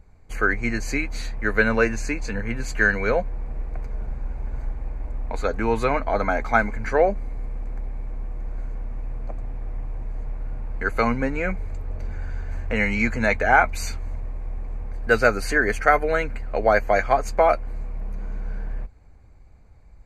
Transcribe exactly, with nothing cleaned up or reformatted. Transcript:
for your heated seats, your ventilated seats, and your heated steering wheel. Also got dual zone, automatic climate control. Your phone menu, and your Uconnect apps. It does have the Sirius Travel Link, a Wi-Fi hotspot.